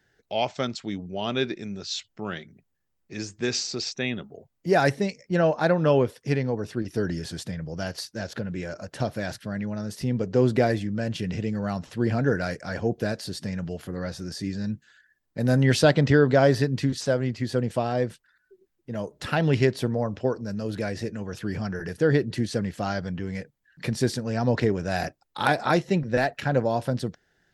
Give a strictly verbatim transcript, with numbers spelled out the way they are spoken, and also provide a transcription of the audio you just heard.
offense we wanted in the spring. Is this sustainable? Yeah, I think, you know, I don't know if hitting over three thirty is sustainable. That's, that's going to be a, a tough ask for anyone on this team, but those guys you mentioned hitting around three hundred, I, I hope that's sustainable for the rest of the season. And then your second tier of guys hitting two seventy, two seventy-five, you know, timely hits are more important than those guys hitting over three hundred. If they're hitting two seventy-five and doing it consistently, I'm okay with that. I, I think that kind of offensive